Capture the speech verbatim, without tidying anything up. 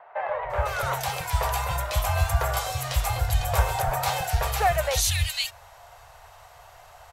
Sure to make. Sure to make.